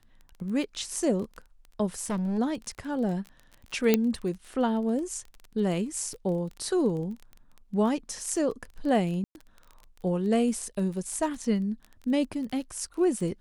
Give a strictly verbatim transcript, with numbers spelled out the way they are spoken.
rich silk of some light colour, trimmed with flowers, lace or tulle, white silk plain, or lace over satin, make an exquisite